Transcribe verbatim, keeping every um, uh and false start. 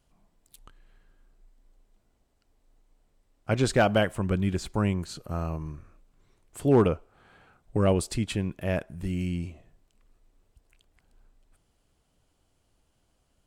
I just got back from Bonita Springs, um, Florida, where I was teaching at the